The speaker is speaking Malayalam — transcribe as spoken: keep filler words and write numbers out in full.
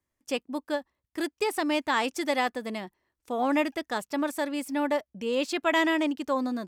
ചെക്ക്ബുക്ക് കൃത്യസമയത്ത് അയച്ചുതരാത്തതിന് ഫോണെടുത്ത് കസ്റ്റമർ സർവീസിനോട് ദേഷ്യപ്പെടാനാണ് എനിക്ക് തോന്നുന്നത്.